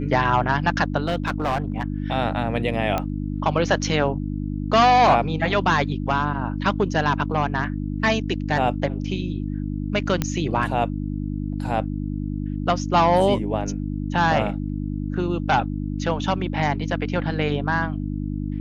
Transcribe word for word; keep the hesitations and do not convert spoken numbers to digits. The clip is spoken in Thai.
ยาวนะนักขัตฤกษ์พักร้อนอย่างเงี้ยอ่าอ่ามันยังไงเหรอของบริษัทเชลก็มีนโยบายอีกว่าถ้าคุณจะลาพักร้อนนะให้ติดกันเต็มที่ไม่เกินสี่วันครับครับแล้วแล้วสี่วันใช่คือแบบเชลชอบมีแผนที่จะไปเที่ยวทะเลมั่ง